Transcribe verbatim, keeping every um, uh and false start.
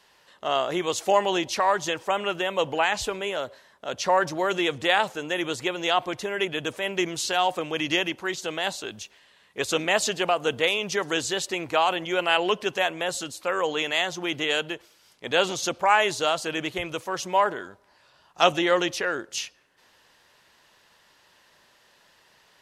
Uh, he was formally charged in front of them of blasphemy, a, a charge worthy of death, and then he was given the opportunity to defend himself, and when he did, he preached a message. It's a message about the danger of resisting God, and you and I looked at that message thoroughly, and as we did, it doesn't surprise us that he became the first martyr of the early church.